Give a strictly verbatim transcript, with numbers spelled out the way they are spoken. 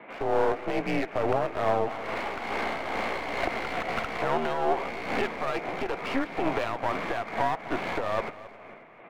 Or maybe if I want, I'll, I don't know if I can get a piercing valve on Sapphopsis sub.